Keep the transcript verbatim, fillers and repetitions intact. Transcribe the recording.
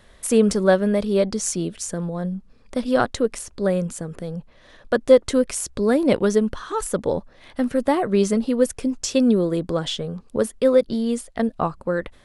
seemed to Levin that he had deceived someone, that he ought to explain something, but that to explain it was impossible, and for that reason he was continually blushing, was ill at ease and awkward.